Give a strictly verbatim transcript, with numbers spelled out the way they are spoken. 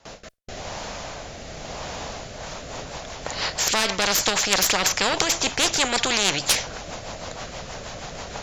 Свадьба, Ростов Ярославской области, Петя Матулевич.